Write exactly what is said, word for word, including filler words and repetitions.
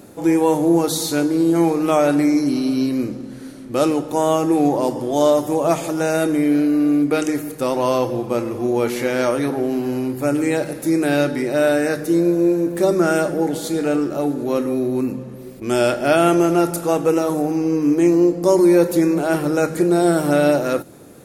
وهو السميع العليم بل قالوا أضغاث أحلام بل افتراه بل هو شاعر فليأتنا بآية كما أرسل الأولون ما آمنت قبلهم من قرية أهلكناها